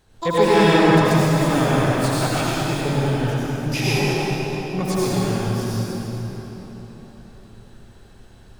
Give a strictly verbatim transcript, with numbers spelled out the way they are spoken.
Every day